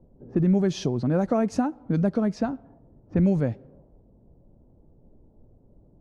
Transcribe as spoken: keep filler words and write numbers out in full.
c'est des mauvaises choses. On est d'accord avec ça? Vous êtes d'accord avec ça? C'est mauvais.